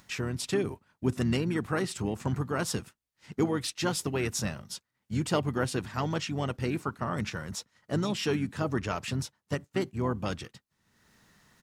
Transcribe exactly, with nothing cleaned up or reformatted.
insurance too, with the Name Your Price tool from Progressive. It works just the way it sounds. You tell Progressive how much you want to pay for car insurance, and they'll show you coverage options that fit your budget.